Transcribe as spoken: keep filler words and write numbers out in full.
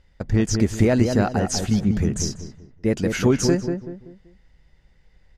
Pilz gefährlicher als Fliegenpilz. Detlef Schulze,